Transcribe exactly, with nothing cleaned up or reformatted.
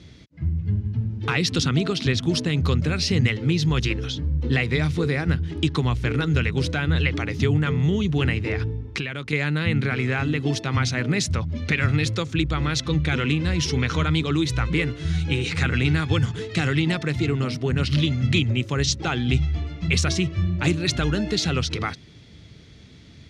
A estos amigos les gusta encontrarse en el mismo Ginos. La idea fue de Ana, y como a Fernando le gusta a Ana, le pareció una muy buena idea. Claro que Ana en realidad le gusta más a Ernesto, pero Ernesto flipa más con Carolina y su mejor amigo Luis también. Y Carolina, bueno, Carolina prefiere unos buenos linguini forestalli. Es así, hay restaurantes a los que vas.